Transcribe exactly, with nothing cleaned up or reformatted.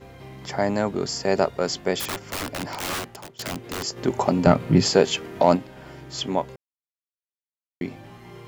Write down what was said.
China will set up a special fund and hire top scientists to conduct research on smog.